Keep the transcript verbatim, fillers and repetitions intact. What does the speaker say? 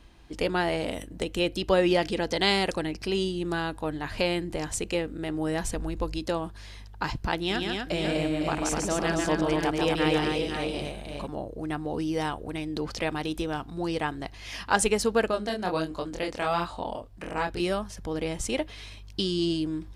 el tema de, de qué tipo de vida quiero tener, con el clima, con la gente, así que me mudé hace muy poquito a España, eh, Barcelona, donde también hay, hay, hay eh, como una movida, una industria marítima muy grande. Así que súper contenta porque encontré trabajo rápido, se podría decir, y